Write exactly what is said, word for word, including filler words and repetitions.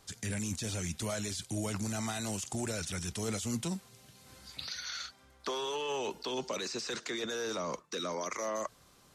eran hinchas habituales. ¿Hubo alguna mano oscura detrás de todo el asunto? Todo, todo parece ser que viene de la, de la barra